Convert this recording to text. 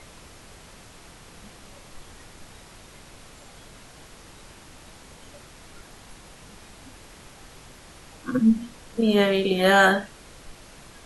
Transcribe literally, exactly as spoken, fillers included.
Mi debilidad.